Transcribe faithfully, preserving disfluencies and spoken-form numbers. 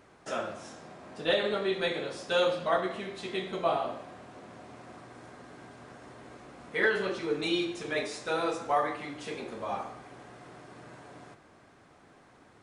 Today we're going to be making a Stubbs barbecue chicken kebab. Here's what you would need to make Stubbs barbecue chicken kebab.